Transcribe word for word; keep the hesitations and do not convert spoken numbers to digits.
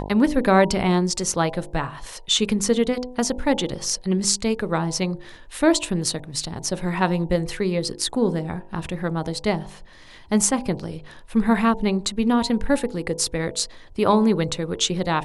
And with regard to Anne's dislike of Bath, she considered it as a prejudice and a mistake arising first from the circumstance of her having been three years at school there after her mother's death, and secondly, from her happening to be not in perfectly good spirits the only winter which she had afterwards